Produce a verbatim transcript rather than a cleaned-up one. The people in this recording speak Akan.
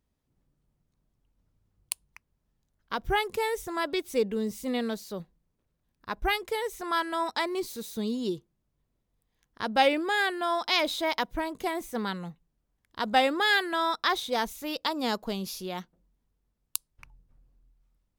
Aprankɛnsema bi te dunsini no so. Aprankɛnsema no ani soso yie. Abarimaa no rehwɛ aprankɛnsema no. Abarimaa no ahwe ase anya akwanhyia.